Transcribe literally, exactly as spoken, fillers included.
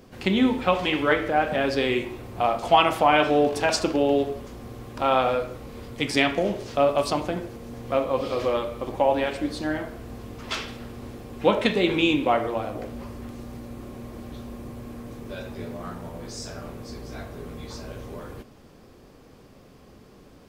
Can you help me write that as a uh, quantifiable, testable uh, example of, of something, of, of, of, a, of a quality attribute scenario? What could they mean by reliable? That the alarm always sounds exactly when you set it for it.